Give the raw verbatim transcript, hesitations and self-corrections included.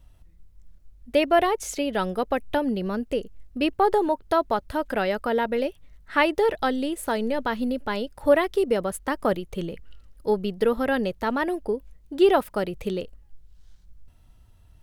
ଦେବରାଜ ଶ୍ରୀରଙ୍ଗପଟ୍ଟମ୍ ନିମନ୍ତେ ବିପଦମୁକ୍ତ ପଥ କ୍ରୟ କଲାବେଳେ ହାଇଦର୍ ଅଲ୍ଲୀ ସୈନ୍ୟବାହିନୀ ପାଇଁ ଖୋରାକୀ ବ୍ୟବସ୍ଥା କରିଥିଲେ ଓ ବିଦ୍ରୋହର ନେତାମାନଙ୍କୁ ଗିରଫ କରିଥିଲେ ।